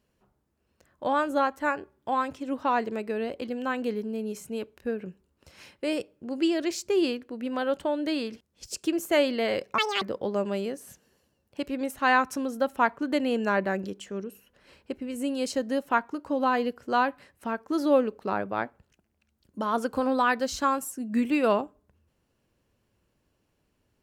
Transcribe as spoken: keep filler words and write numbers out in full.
O an zaten o anki ruh halime göre elimden gelenin en iyisini yapıyorum. Ve bu bir yarış değil, bu bir maraton değil. Hiç kimseyle aynı olamayız. Hepimiz hayatımızda farklı deneyimlerden geçiyoruz. Hepimizin yaşadığı farklı kolaylıklar, farklı zorluklar var. Bazı konularda şans gülüyor.